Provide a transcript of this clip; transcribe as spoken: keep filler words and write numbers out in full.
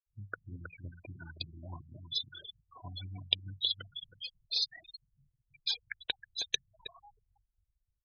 Prematurity nineteen one was causing a demon specialist state.